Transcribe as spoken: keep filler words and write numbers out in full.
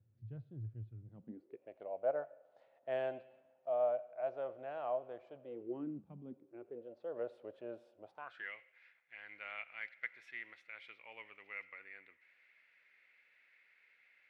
suggestions if you're interested in helping us get, make it all better. And uh, as of now, there should be one public App Engine service, which is Mustachio. And uh, I expect to see mustaches all over the web by the end of